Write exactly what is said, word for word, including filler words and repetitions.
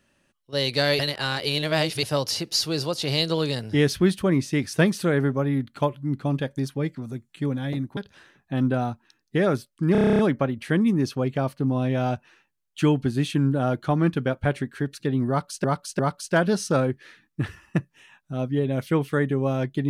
There you go. And uh, Ian of H V F L Tip Swizz, what's your handle again? Yeah, Swizz twenty-six. Thanks to everybody who got in contact this week with the Q and A and quit. And uh, yeah, I was nearly buddy trending this week after my uh, dual position uh, comment about Patrick Cripps getting ruck, ruck, ruck status. So uh, yeah, no, feel free to uh, get